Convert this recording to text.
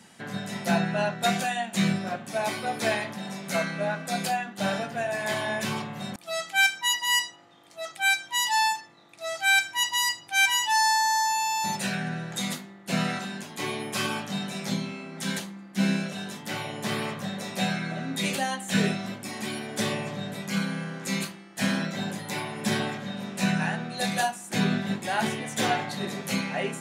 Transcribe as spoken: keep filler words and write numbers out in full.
Glass, glass is got you.